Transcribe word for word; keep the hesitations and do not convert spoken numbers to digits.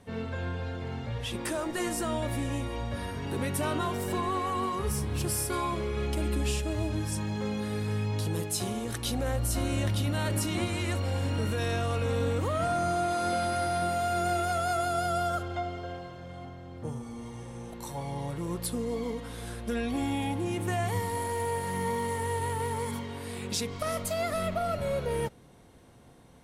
J'ai comme des envies de métamorphose. Je sens quelque chose qui m'attire, qui m'attire, qui m'attire vers le haut. Au grand loto de l'univers, j'ai pas tiré mon numéro.